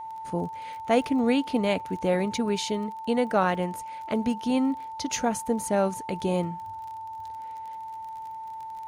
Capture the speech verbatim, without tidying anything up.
they can reconnect with their intuition, inner guidance, and begin to trust themselves again.